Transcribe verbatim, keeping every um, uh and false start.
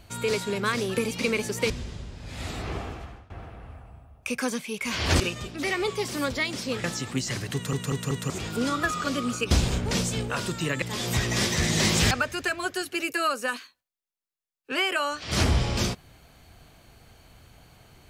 Stelle sulle mani per esprimere sostegno. Che cosa fica? Griti. Veramente sono già incinta. Ragazzi, qui serve tutto, tutto, tutto, tutto. Non nascondermi segreti. A tutti i ragazzi. La battuta è molto spiritosa. Vero?